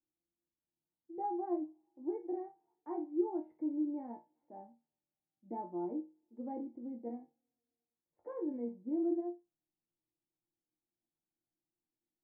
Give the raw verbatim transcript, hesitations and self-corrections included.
Давай, выдра, одежкой меняться. Давай, говорит выдра. Сказано, сделано.